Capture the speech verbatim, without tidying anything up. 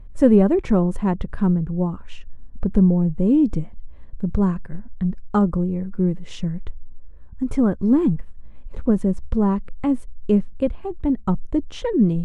So the other trolls had to come and wash, but the more they did, the blacker and uglier grew the shirt, until at length it was as black as if it had been up the chimney.